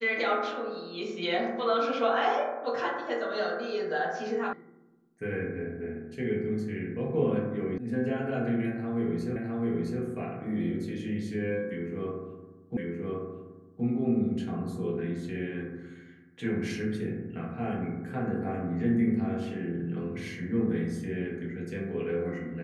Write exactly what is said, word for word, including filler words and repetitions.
是要注意一些，不能是说，哎，我看底下怎么有例子，其实他对对对，这个东西包括有你像加拿大这边，它会有一些它会有一些法律，尤其是一些比如说比如说公共场所的一些这种食品，哪怕你看着它，你认定它是能食用的一些，比如说坚果类或者什么类。